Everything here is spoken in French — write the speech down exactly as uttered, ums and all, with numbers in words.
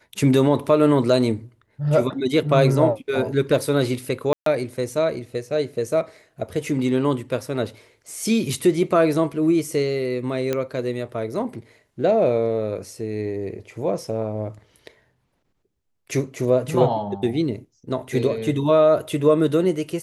Tu me demandes pas le nom de l'anime. Tu vas me dire, par exemple, Non. le, le personnage, il fait quoi? Il fait ça, il fait ça, il fait ça. Après, tu me dis le nom du personnage. Si je te dis, par exemple, oui, c'est My Hero Academia, par exemple, là, euh, c'est, tu vois, ça, tu, tu vas, tu vas vite le Non. deviner. Non, tu dois, tu C'est dois, tu dois me donner des questions.